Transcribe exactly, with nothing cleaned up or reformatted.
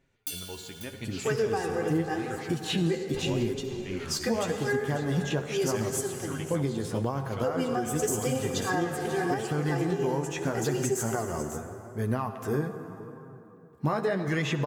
İçine içine bu hareketi kendine hiç yakıştıramadım. O gece sabaha kadar gözü uyku gecesi ve söylediğini doğru çıkaracak bir karar aldı. Ve ne yaptı? Madem güreşi